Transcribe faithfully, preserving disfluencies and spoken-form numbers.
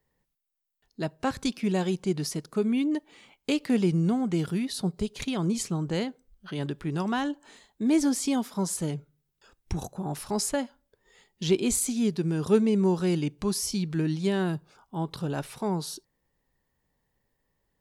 La particularité de cette commune est que les noms des rues sont écrits en islandais, rien de plus normal, mais aussi en français. Pourquoi en français ? J'ai essayé de me remémorer les possibles liens entre la France